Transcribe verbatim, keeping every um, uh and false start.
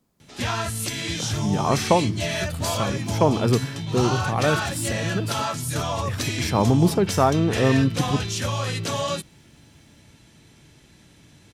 Ja, schon. Interessant. Schon. Also, äh, Totaler Sadness? schau, man muss halt sagen, ähm, die Pro